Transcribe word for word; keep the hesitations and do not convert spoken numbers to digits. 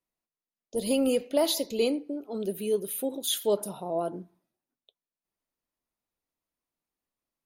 Der hinge hjir plastic linten om de wylde fûgels fuort te hâlden.